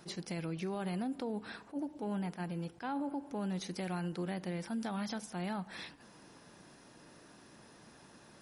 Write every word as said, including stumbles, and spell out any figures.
주제로 유월에는 또 호국보훈의 달이니까 호국보훈을 주제로 한 노래들을 선정하셨어요.